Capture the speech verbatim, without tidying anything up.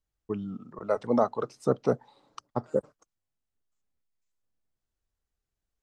وال- والاعتماد على الكرات الثابته. حتى